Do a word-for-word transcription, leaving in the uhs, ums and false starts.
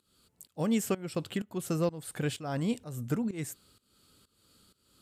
oni są już od kilku sezonów skreślani, a z drugiej strony